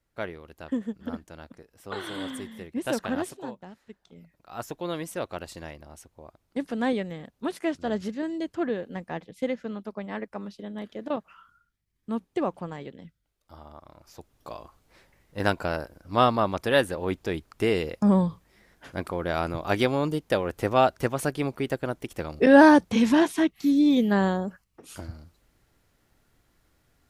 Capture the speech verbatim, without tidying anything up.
かるよ俺多分。なんとなく想像はついてるけど、確かにあ嘘からそこ、しなんてあったっけ？あそこの店はからしないな、あそこは。やっぱないよね。もしかしたらうん。自分で取る、なんかある、セルフのとこにあるかもしれないけど、乗っては来ないよね。ああ、そっか。え、なんか、まあまあまあ、とりあえず置いといて、うん。なんか俺、あの、揚げ物で言ったら俺、手羽、手羽先も食いたくなってきたかも。うわー、手羽先いいな。うん。